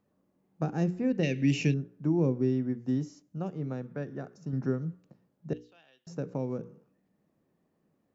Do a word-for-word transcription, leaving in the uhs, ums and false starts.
but I feel that we should do away with this not in my backyard syndrome that's why I stepped forward